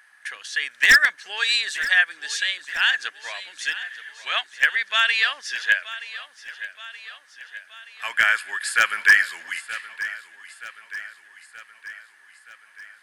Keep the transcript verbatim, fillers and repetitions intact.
say their employees are having the same kinds of problems that, well, everybody else is having. Our guys work seven days a week. Seven days a week. Seven days a week. Seven days a week. Seven days a week.